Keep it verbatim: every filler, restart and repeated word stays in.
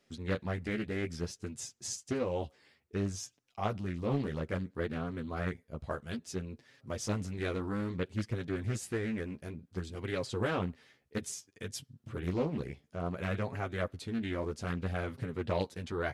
and yet my day-to-day existence still is oddly lonely. Like I'm right now, I'm in my apartment and my son's in the other room, but he's kind of doing his thing and, and there's nobody else around. It's, it's pretty lonely. Um, and I don't have the opportunity all the time to have kind of adult interaction